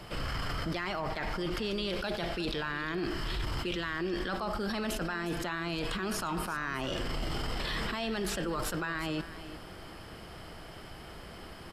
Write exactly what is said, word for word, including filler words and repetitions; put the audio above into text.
ย้ายออกจากพื้นที่นี่ก็จะปิดร้านปิดร้านแล้วก็คือให้มันสบายใจทั้งสองฝ่ายให้มันสะดวกสบาย